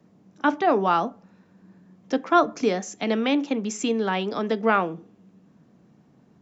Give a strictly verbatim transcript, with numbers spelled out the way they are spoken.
After a while, the crowd clears and a man can be seen lying on the ground